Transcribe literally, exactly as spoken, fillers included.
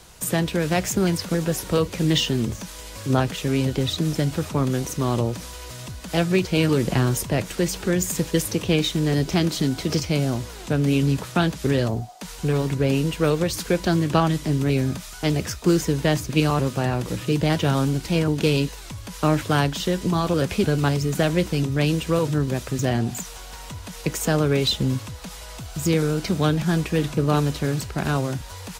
Center of Excellence for Bespoke Commissions, Luxury Editions and Performance Models. Every tailored aspect whispers sophistication and attention to detail, from the unique front grille, knurled Range Rover script on the bonnet and rear, and exclusive S V autobiography badge on the tailgate. Our flagship model epitomizes everything Range Rover represents. Acceleration: zero to one hundred kilometers per hour.